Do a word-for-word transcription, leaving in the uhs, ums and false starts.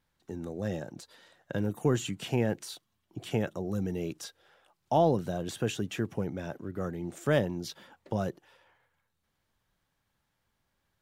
in the land. And of course, you can't you can't eliminate all of that, especially to your point, Matt, regarding friends. But